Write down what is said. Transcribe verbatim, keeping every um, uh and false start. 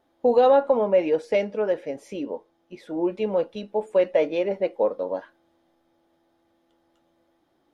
Jugaba como mediocentro defensivo y su último equipo fue Talleres de Córdoba.